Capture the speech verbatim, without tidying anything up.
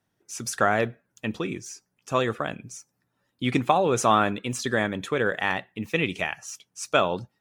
subscribe, and please tell your friends. You can follow us on Instagram and Twitter at InfinityCast, spelled